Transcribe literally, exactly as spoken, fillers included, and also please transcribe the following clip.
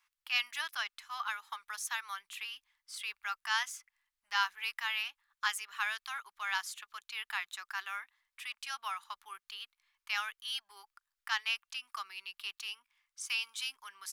কেন্দ্ৰীয় তথ্য আৰু সম্প্ৰচাৰ মন্ত্ৰী শ্ৰী প্ৰকাশ জাভড়েকাৰে আজি ভাৰতৰ উপৰাষ্ট্ৰপতিৰ কাৰ্যকালৰ তৃতীয় বৰ্ষপূৰ্তিত তেওঁৰ ই বুক কানেক্টিং কমিউনিকেটিং চেঞ্জিং উন্মোচন